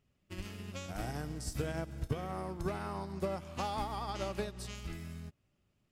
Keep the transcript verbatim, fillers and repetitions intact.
and step around the heart of it.